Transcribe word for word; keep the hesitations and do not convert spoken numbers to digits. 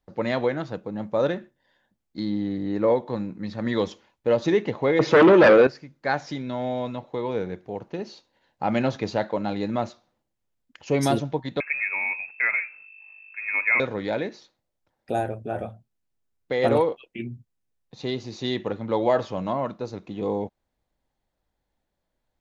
Se ponía bueno, se ponía padre. Y luego con mis amigos. Pero así de que juegue solo, la verdad es que casi no, no juego de deportes, a menos que sea con alguien más. Soy más Sí, un poquito de royales, claro, claro. Para los pero sí, sí, sí, por ejemplo Warzone, ¿no? Ahorita es el que yo